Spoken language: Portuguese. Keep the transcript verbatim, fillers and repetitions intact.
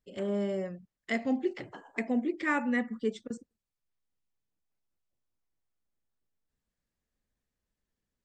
É, é, complica é complicado, né? Porque, tipo assim,